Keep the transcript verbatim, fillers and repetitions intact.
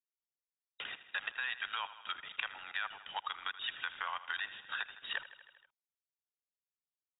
La médaille de l'ordre de Ikhamanga reprend comme motif la fleur appelée Strelitzia.